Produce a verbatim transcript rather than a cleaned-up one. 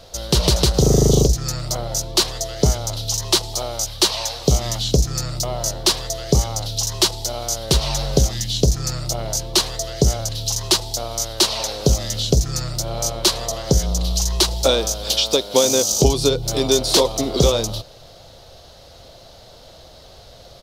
Ey, steck meine Hose in den Socken rein.